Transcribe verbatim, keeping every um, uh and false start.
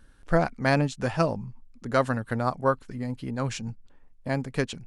Pratt managed the helm, the governor could not work the Yankee notion, and the kitchen.